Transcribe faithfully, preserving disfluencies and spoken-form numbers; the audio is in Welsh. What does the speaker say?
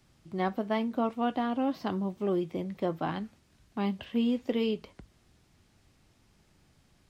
Na byddai'n gorfod aros am y flwyddyn gyfan. Mae'n rhy ddrud.